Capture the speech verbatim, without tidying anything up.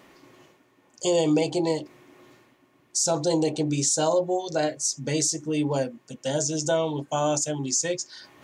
and then making it something that can be sellable. That's basically what Bethesda's done with Fallout seventy-six.